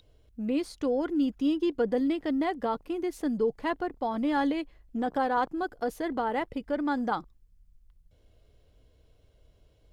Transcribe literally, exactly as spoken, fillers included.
में स्टोर नीतियें गी बदलने कन्नै गाह्कें दे संदोखै पर पौने आह्‌ले नकारात्मक असर बारै फिकरमंद आं।